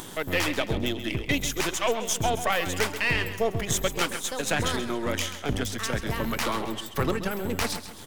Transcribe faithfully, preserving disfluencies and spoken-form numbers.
A daily double meal deal, each with its own small fries, drink, and four-piece McNuggets. There's actually no rush. I'm just excited for McDonald's. For a limited time only,